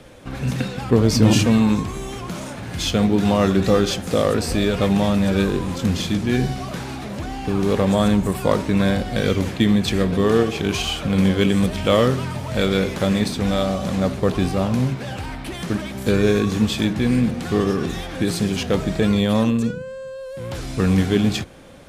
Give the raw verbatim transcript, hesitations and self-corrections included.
Profesion shumë shembull marr lojtarë shqiptarë si Ramani dhe Xhamshidi. Ramanin për faktin e, e rrugtimit që ka bërë, që është në nivelin më të lartë, edhe ka nisur nga nga Partizani. Edhe Xhamshidin për pjesën që është kapiteni jon, për nivelin që